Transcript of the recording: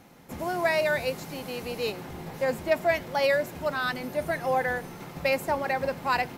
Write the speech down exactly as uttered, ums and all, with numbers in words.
Blu-ray or H D D V D. There's different layers put on in different order based on whatever the product